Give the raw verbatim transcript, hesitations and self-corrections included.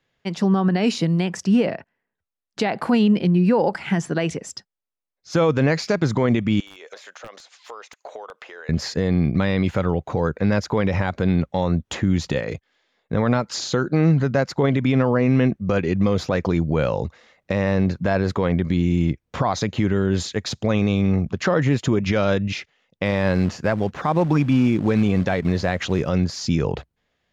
potential nomination next year. Jack Queen in New York has the latest. So the next step is going to be Mister Trump's first court appearance in Miami federal court, and that's going to happen on Tuesday. And we're not certain that that's going to be an arraignment, but it most likely will. And that is going to be prosecutors explaining the charges to a judge, and that will probably be when the indictment is actually unsealed.